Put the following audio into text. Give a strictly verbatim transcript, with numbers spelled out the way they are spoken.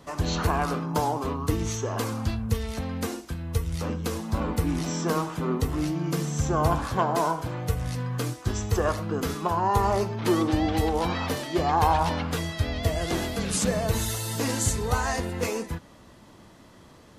Had a Mona Lisa, but you're my reason for reason to step in my groove, yeah. And if you said this life ain't